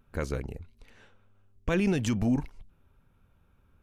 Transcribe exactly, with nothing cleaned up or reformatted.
Казани. Полина Дюбур,